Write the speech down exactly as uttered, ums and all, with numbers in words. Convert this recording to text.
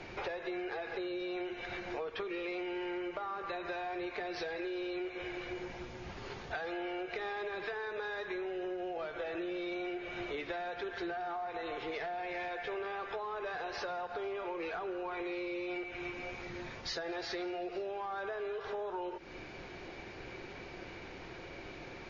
أثيم عتل بعد ذلك زنيم أن كان ذا مال وبنين إذا تتلى عليه آياتنا قال أساطير الأولين سنسمه على الخرطوم